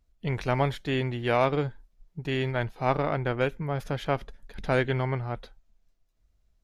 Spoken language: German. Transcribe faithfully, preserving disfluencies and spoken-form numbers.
In Klammern stehen die Jahre, in denen ein Fahrer an der Weltmeisterschaft teilgenommen hat.